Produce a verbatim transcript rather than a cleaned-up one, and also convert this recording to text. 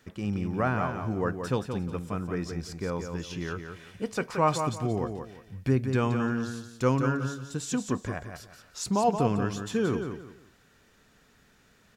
like Amy Rao, who are tilting the fundraising scales this year. It's across the board. Big donors, donors to super PACs, small donors too.